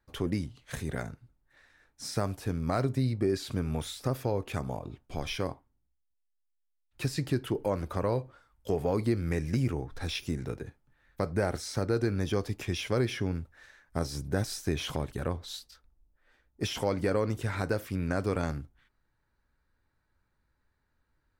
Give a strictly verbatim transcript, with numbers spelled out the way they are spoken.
تولی خیرن سمت مردی به اسم مصطفی کمال پاشا، کسی که تو آنکارا قوای ملی رو تشکیل داده و در صدد نجات کشورشون از دست اشغالگراست. اشغالگرانی که هدفی ندارن